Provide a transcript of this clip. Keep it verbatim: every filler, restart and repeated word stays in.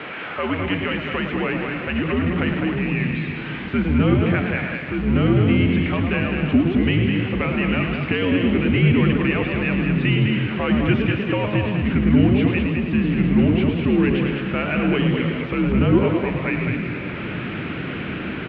Uh, we can get going straight away, and you only pay for what you use. So there's no capex, there's no need to come down and talk to me about the amount of scale that you're going to need, or anybody else in the Amazon team. Uh, you just get started, you can launch your instances, you can launch your storage, uh, and away you go. So there's no upfront payment.